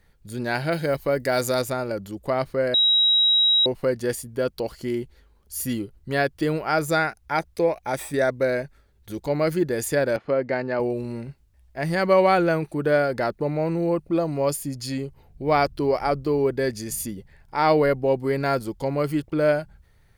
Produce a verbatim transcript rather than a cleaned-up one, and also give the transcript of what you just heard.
Dunyahehe ƒe gazazã le dukɔa ƒe woƒe dzeside tɔxɛ si míate ŋu azã atɔ afia be dukɔmevi ɖe sia ɖe ƒe ganyawo ŋu. Ehiã be woalé ŋku ɖe gakpɔmɔnuwo kple mɔ si dzi woato ado wo ɖe dzi si awɔe bɔbɔe na dukɔmevi kple